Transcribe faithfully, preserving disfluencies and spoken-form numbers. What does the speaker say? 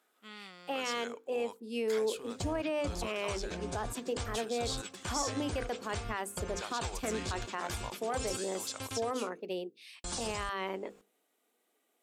And if you enjoyed it and you got something out of it, help me get the podcast to the top ten podcasts for business, for marketing, and